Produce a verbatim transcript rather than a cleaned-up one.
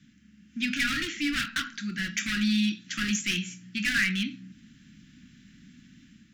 you can only fill up up to the trolley trolley space. You get what I mean?